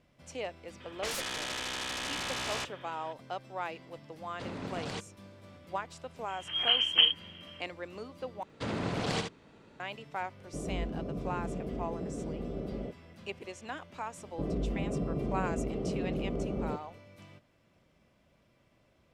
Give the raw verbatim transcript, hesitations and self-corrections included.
tip is below the pin. Keep the culture vial upright with the wand in place. Watch the flies closely and remove the wand. ninety-five percent of the flies have fallen asleep. If it is not possible to transfer flies into an empty pile,